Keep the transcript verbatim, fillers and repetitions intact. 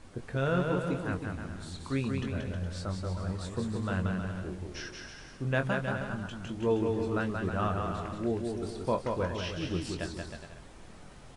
The curve of the avenues screened her in some wise from the man on the porch, who never happened to roll his languid eyes towards the spot where she was standing.